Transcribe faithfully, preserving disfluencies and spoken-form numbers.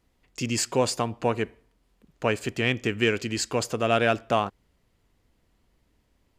ti discosta un po', che poi effettivamente è vero, ti discosta dalla realtà.